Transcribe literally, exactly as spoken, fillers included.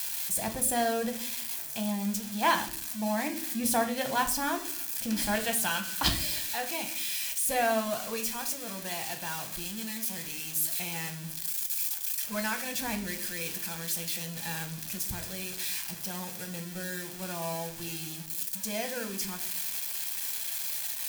this episode. And yeah, Lauren, you started it last time. Can you start it this time? Okay. So we talked a little bit about being in our thirties, and we're not going to try and recreate the conversation because um, partly I don't remember what all we did or we talked